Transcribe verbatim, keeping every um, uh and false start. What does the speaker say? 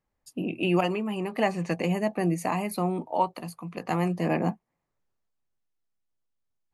Y- igual me imagino que las estrategias de aprendizaje son otras completamente, ¿verdad?